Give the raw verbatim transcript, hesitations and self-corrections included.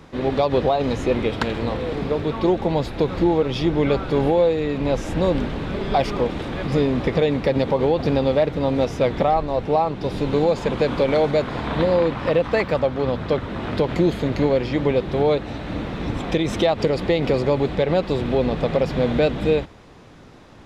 Galbūt laimės irgi, aš nežinau. Galbūt trūkumas tokių varžybų Lietuvoje, nes, nu, aišku, tikrai, kad nepagalvotų, nenuvertinom mes ekrano, Atlanto, Sūduvos ir taip toliau, bet, nu, retai kada būna to, tokių sunkių varžybų Lietuvoje. trys, keturios, penkios galbūt per metus būna, ta prasme, bet